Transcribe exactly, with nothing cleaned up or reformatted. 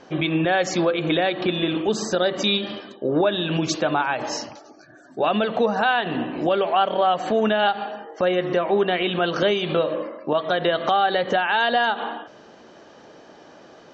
بالناس وإهلاك للأسرة والمجتمعات. وأما الكهان والعرافون فيدعون علم الغيب، وقد قال تعالى: